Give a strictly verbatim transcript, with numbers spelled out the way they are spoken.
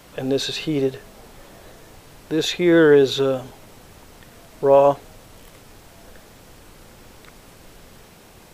and this is heated. This here is uh, raw.